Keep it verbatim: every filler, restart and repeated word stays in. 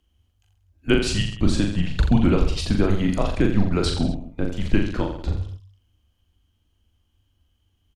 L'abside possède des vitraux de l'artiste verrier Arcadio Blasco, natif d'Alicante.